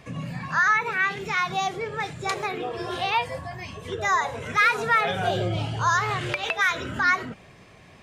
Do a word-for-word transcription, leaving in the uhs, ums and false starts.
और हम जा रहे हैं अभी मज्जा करने के लिए इधर राजवाड़ पे और हमने गाड़ी पार्क